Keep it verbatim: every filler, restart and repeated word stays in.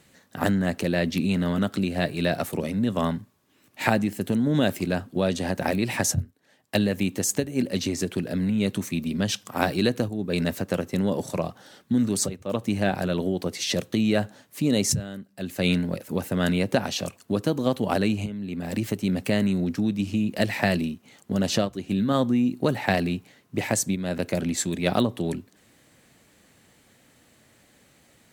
عنا كلاجئين ونقلها إلى أفرع النظام. حادثة مماثلة واجهت علي الحسن الذي تستدعي الأجهزة الأمنية في دمشق عائلته بين فترة وأخرى منذ سيطرتها على الغوطة الشرقية في نيسان ألفين وثمانية عشر، وتضغط عليهم لمعرفة مكان وجوده الحالي ونشاطه الماضي والحالي بحسب ما ذكر لسوريا على طول.